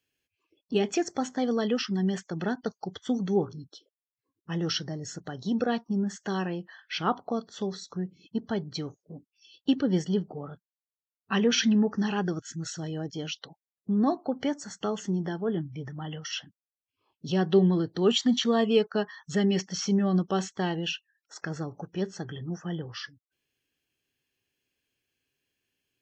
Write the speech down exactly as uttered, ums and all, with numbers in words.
И отец поставил Алешу на место брата к купцу в дворники. Алёше дали сапоги братнины старые, шапку отцовскую и поддевку, и повезли в город. Алеша не мог нарадоваться на свою одежду, но купец остался недоволен видом Алеши. — Я думал, и точно человека за место Семена поставишь, — сказал купец, оглянув Алешу.